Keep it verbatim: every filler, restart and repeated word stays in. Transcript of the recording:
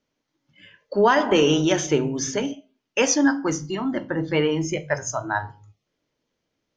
Cuál de ellas se use es una cuestión de preferencia personal.